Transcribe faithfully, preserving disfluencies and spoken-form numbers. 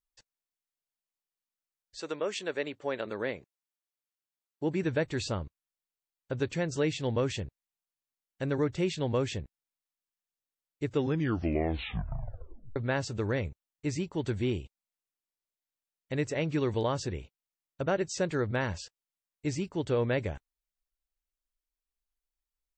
So the motion of any point on the ring will be the vector sum of the translational motion and the rotational motion if the linear velocity of mass of the ring is equal to v, and its angular velocity about its center of mass is equal to omega.